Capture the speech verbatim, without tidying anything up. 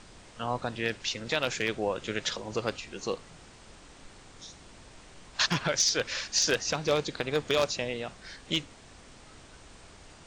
然后感觉平价的水果就是橙子和橘子。是是，香蕉就肯定跟不要钱一样，一